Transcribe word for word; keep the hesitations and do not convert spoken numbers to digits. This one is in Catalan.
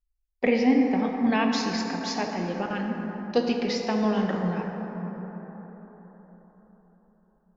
Presenta un absis capçat a llevant, tot i que està molt enrunat.